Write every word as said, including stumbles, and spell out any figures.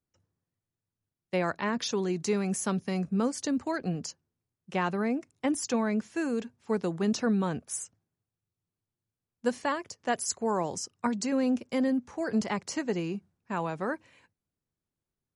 They are actually doing something most important, gathering and storing food for the winter months. The fact that squirrels are doing an important activity, however,